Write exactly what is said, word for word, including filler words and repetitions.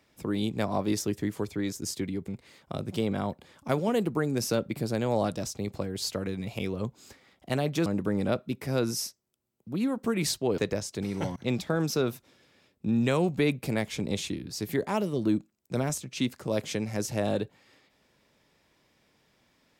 three. Now, obviously, three forty-three is the studio bringing uh, the game out. I wanted to bring this up because I know a lot of Destiny players started in Halo, and I just wanted to bring it up because we were pretty spoiled with the Destiny launch in terms of no big connection issues. If you're out of the loop, the Master Chief Collection has had